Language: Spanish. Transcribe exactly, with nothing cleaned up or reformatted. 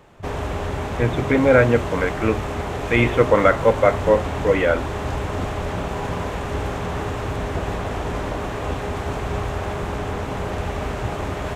En su primer año con el club se hizo con la Copa Port Royal.